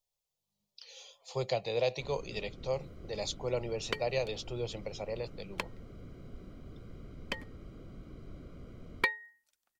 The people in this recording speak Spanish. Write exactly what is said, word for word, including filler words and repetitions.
Fue catedrático y director de la Escuela Universitaria de Estudios Empresariales de Lugo.